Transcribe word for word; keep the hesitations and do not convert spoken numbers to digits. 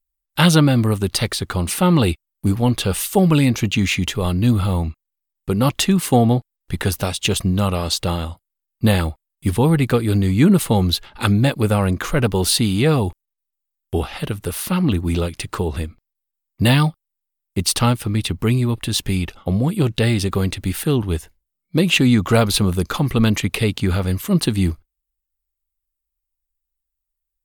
As a member of the Texicon family, we want to formally introduce you to our new home, but not too formal because that's just not our style. Now, you've already got your new uniforms and met with our incredible C E O, or head of the family we like to call him. Now, it's time for me to bring you up to speed on what your days are going to be filled with. Make sure you grab some of the complimentary cake you have in front of you.